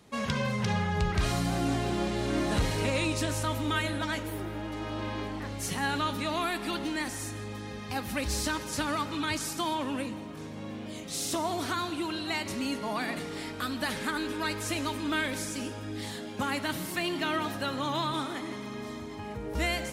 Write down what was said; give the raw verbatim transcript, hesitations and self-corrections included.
The pages of my life tell of your goodness. Every chapter of my story show how you led me, Lord. I'm the handwriting of mercy by the finger of the Lord. This